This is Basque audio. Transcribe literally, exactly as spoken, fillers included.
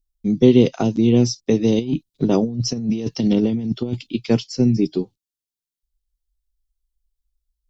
Bere adierazpenei laguntzen dieten elementuak ikertzen ditu.